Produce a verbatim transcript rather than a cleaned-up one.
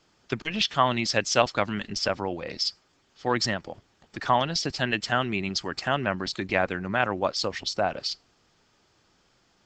The British colonies had self-government in several ways. For example, the colonists attended town meetings where town members could gather no matter what social status.